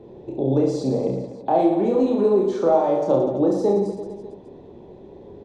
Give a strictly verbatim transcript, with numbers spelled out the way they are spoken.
listening. I really, really try to listen